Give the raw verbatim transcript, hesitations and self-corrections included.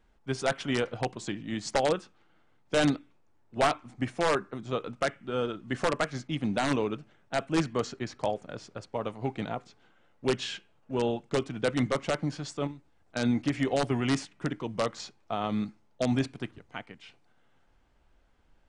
this is actually a hopeless. You install it, then what before so the back, uh, before the package is even downloaded, apt-listbus is called as as part of a hook in apt, which will go to the Debian bug tracking system and give you all the release critical bugs um, on this particular package.